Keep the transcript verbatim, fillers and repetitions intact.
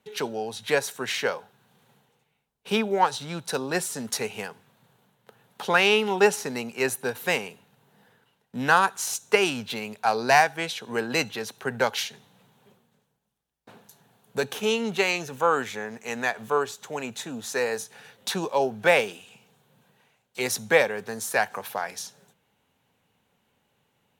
rituals just for show. He wants you to listen to him. Plain listening is the thing, not staging a lavish religious production. The King James Version in that verse twenty-two says, to obey is better than sacrifice.